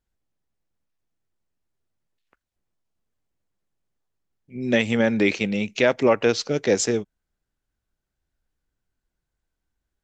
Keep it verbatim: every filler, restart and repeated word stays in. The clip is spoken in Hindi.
नहीं, मैंने देखी नहीं। क्या प्लॉट है उसका, कैसे?